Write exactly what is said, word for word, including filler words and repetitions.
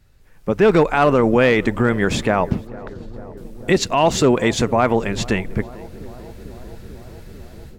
but they'll go out of their way to groom your scalp. It's also a survival instinct.